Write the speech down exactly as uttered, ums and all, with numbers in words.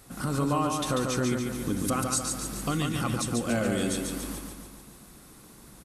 has a large territory with vast, uninhabitable areas